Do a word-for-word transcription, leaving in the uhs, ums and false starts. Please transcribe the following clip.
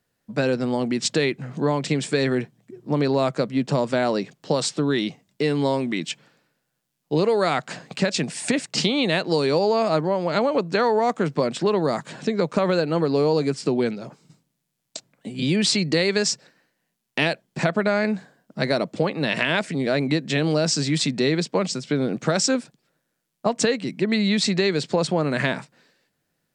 better than Long Beach State. Wrong team's favored. Let me lock up Utah Valley plus three in Long Beach. Little Rock catching fifteen at Loyola. I went, I went with Daryl Rocker's bunch. Little Rock. I think they'll cover that number. Loyola gets the win though. U C Davis at Pepperdine. I got a point and a half, and I can get Jim Less's U C Davis bunch. That's been impressive. I'll take it. Give me U C Davis plus one and a half.